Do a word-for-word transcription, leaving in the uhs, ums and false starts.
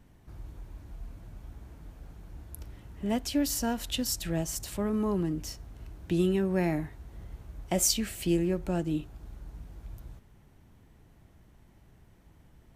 Let yourself just rest for a moment, being aware as you feel your body.